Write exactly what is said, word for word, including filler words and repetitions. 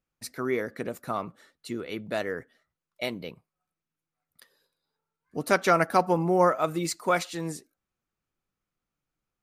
his career could have come to a better ending. We'll touch on a couple more of these questions